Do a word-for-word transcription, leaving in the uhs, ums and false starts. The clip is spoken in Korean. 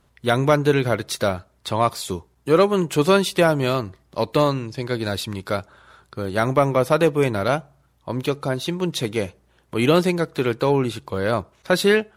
양반들을 가르치다. 정학수. 여러분 조선시대 하면 어떤 생각이 나십니까? 그 양반과 사대부의 나라, 엄격한 신분체계, 뭐 이런 생각들을 떠올리실 거예요. 사실